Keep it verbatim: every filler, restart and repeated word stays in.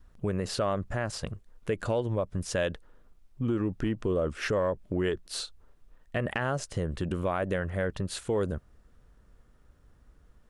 When they saw him passing, they called him up and said, "Little people have sharp wits," and asked him to divide their inheritance for them.